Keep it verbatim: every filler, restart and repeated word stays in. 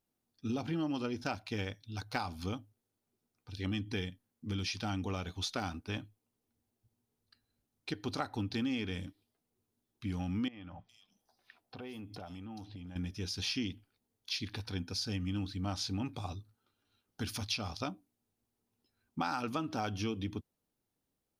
La prima modalità, che è la C A V, praticamente velocità angolare costante, che potrà contenere più o meno trenta minuti in N T S C, circa trentasei minuti massimo in P A L per facciata, ma ha il vantaggio di poter